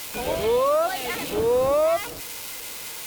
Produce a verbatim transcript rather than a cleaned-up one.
ปุ๊บปุ๊บ